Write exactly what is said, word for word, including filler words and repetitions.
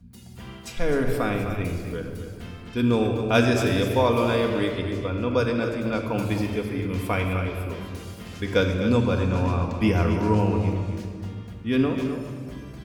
Terrifying things, brother. To know, as you say, you fall down and you break your hip and nobody not even come visit you to even find you on the floor. Because nobody know how to be around you. You know?